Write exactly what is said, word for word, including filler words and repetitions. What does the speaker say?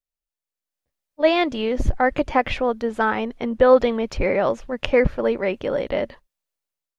Land use, architectural design, and building materials were carefully regulated.